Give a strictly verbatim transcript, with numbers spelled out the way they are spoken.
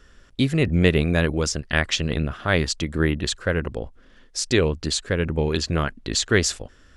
Even admitting that it was an action in the highest degree discreditable, still discreditable is not disgraceful.